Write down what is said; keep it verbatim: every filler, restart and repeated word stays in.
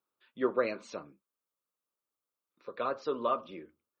your ransom. For God so loved you